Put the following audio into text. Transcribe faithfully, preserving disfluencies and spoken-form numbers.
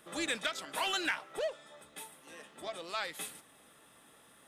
Weed and Dutch, I'm rolling out. Woo! Yeah. What a life.